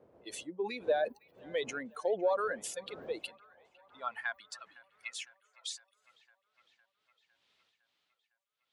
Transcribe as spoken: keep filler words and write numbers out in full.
If you believe that, you may drink cold water and think it bacon. The Unhappy Tubby answered.